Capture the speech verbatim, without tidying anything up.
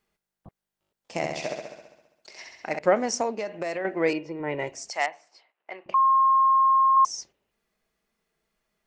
Catch up. I promise I'll get better grades in my next test and